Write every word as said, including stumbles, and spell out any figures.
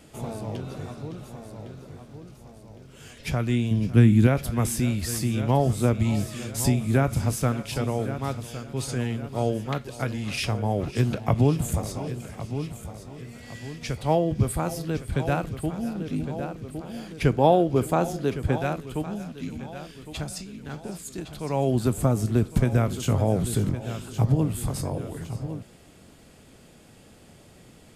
کلیم غیرت مسیح سیما زبی سیرت حسن کرامت حسین قامت علی شمائل ابوالفضل. کتاب فضل پدر تو بودی که باب فضل پدر تو بودی، کسی نگفته تو راز فضل پدر چه حاصل ابوالفضل.